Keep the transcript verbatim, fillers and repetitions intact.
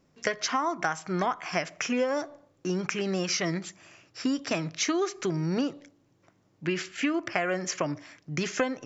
the child does not have clear inclinations, he can choose to meet with few parents from different